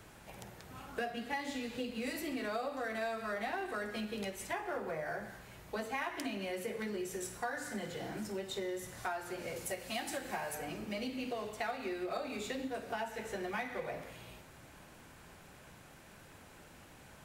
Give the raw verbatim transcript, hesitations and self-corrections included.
But because you keep using it over and over and over, thinking it's Tupperware, what's happening is it releases carcinogens, which is causing, it's a cancer causing. Many people tell you, oh, you shouldn't put plastics in the microwave.